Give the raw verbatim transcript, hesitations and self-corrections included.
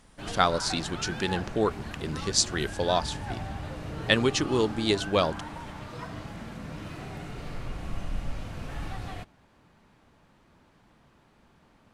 fallacies which have been important in the history of philosophy, and which it will be as well to